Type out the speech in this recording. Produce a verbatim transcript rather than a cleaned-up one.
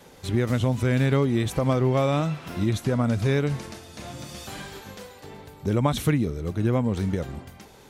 Es viernes once de enero y esta madrugada y este amanecer de lo más frío de lo que llevamos de invierno.